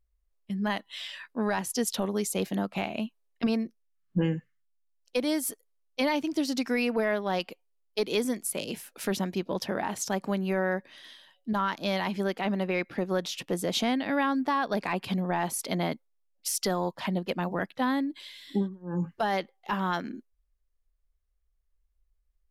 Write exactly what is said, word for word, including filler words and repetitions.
and that rest is totally safe and okay. I mean, mm. it is, and I think there's a degree where like it isn't safe for some people to rest. Like when you're not in, I feel like I'm in a very privileged position around that. Like I can rest and it still kind of get my work done. Mm-hmm. But um,